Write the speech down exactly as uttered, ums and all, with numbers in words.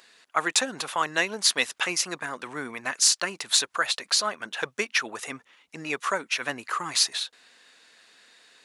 I returned to find Nayland Smith pacing about the room in that state of suppressed excitement habitual with him in the approach of any crisis.